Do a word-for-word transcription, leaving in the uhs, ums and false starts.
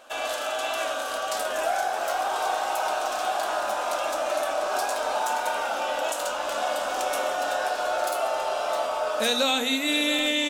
الهی